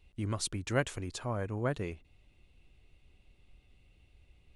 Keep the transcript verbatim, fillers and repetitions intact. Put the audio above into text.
You must be dreadfully tired already.